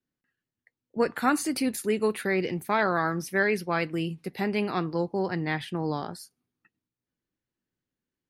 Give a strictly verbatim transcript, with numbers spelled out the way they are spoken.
What constitutes legal trade in firearms varies widely, depending on local and national laws.